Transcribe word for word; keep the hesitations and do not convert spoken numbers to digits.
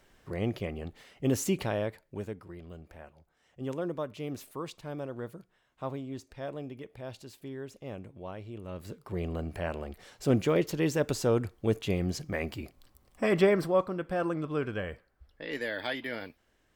Grand Canyon in a sea kayak with a Greenland paddle. And you'll learn about James' first time on a river, how he used paddling to get past his fears, and why he loves Greenland paddling. So enjoy today's episode with James Mahnke. Hey James, welcome to Paddling the Blue today. Hey there, how you doing?